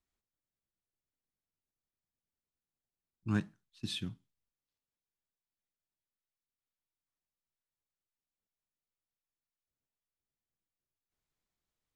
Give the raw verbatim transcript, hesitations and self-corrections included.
Ouais, c'est sûr.